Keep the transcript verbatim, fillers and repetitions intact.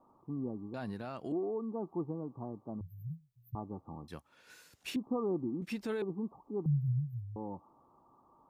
뒷이야기가 아니라 온갖 고생을 다 했다는 사자성어죠. 피터 레빗, 이 피터 레빗은 토끼가 어,